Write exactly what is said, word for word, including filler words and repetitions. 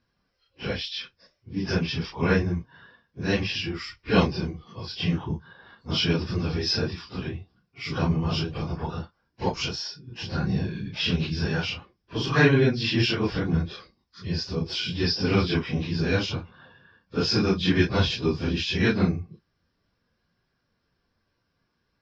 Cześć, witam Cię w kolejnym, wydaje mi się, że już piątym odcinku naszej adwentowej serii, w której szukamy marzeń Pana Boga poprzez czytanie Księgi Izajasza. Posłuchajmy więc dzisiejszego fragmentu. Jest to trzydziesty rozdział Księgi Izajasza, wersety od dziewiętnastego do dwudziestego pierwszego.